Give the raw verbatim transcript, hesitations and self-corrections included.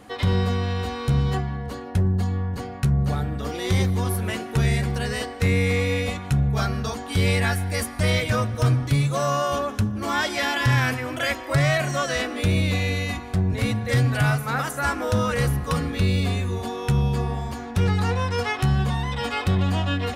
Cuando lejos me encuentre de ti, cuando quieras que esté yo contigo, no hallarás ni un recuerdo de mí, ni tendrás más amores conmigo.